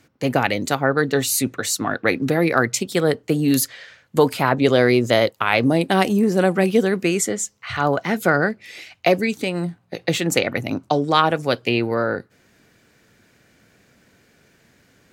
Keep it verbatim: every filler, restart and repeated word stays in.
they got into Harvard. They're super smart, right? Very articulate. They use vocabulary that I might not use on a regular basis. However, everything, I shouldn't say everything, a lot of what they were